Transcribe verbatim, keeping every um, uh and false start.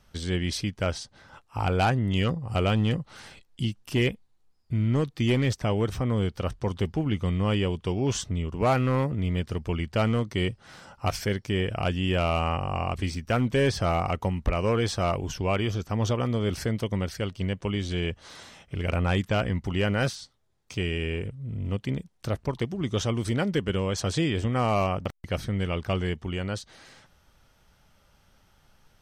de visitas al año, al año, y que no tiene, está huérfano de transporte público. No hay autobús ni urbano ni metropolitano que acerque allí a visitantes, a, a compradores, a usuarios. Estamos hablando del centro comercial Kinépolis de El Granaíta en Pulianas, que no tiene transporte público. Es alucinante, pero es así. Es una aplicación del alcalde de Pulianas.